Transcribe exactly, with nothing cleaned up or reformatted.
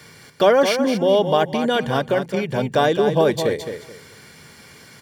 કળશનું મોં માટીના ઢાંકણથી ઢંકાયેલું હોય છે.